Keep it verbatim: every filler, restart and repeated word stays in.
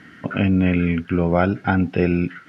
en el global ante el